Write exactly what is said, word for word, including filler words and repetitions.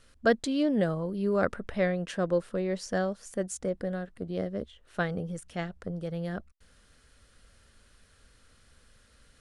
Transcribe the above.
"But do you know you are preparing trouble for yourself?" said Stepan Arkadyevitch, finding his cap and getting up.